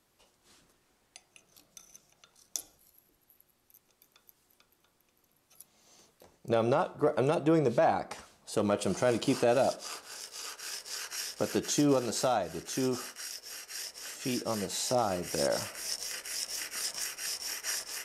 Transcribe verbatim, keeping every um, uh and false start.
Now I'm not I'm not doing the back so much. I'm trying to keep that up, but the two on the side, the two feet on the side there.